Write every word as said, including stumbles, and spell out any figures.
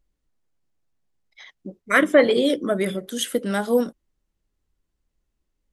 عارفة ليه ما بيحطوش في دماغهم